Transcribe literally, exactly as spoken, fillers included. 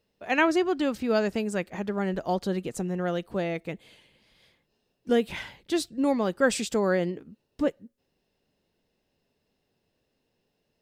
And I was able to do a few other things, like I had to run into Ulta to get something really quick and like just normal, like grocery store. And, but